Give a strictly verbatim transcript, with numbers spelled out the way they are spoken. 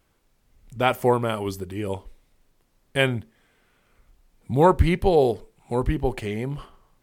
that format was the deal. And more people, more people came.